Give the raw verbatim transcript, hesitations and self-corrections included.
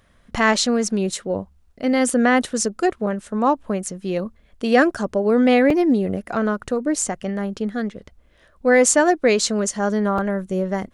Passion was mutual, and as the match was a good one from all points of view, the young couple were married in Munich on October second, nineteen hundred, where a celebration was held in honor of the event.